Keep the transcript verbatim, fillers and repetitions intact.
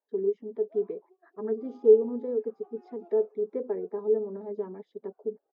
সলিউশনটা দিবে, আমরা যদি সেই অনুযায়ী ওকে চিকিৎসাটা দিতে পারি তাহলে মনে হয় যে আমার সেটা খুব